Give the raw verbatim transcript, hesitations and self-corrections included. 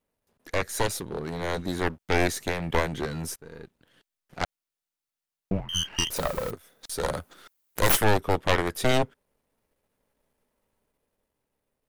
accessible. You know, these are base game dungeons that I it's out of. So that's a really cool part of it too.